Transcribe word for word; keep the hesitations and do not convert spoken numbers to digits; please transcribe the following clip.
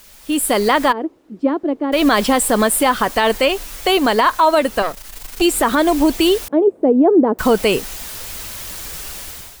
ही सल्लागार ज्या प्रकारे माझ्या समस्या हाताळते ते मला आवडतं. ती सहानुभूती आणि संयम दाखवते.